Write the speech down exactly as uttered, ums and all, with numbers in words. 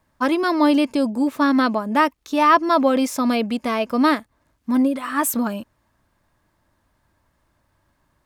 भरिमा मैले त्यो गुफामा भन्दा क्याबमा बढी समय बिताएकोमा म निराश भएँ।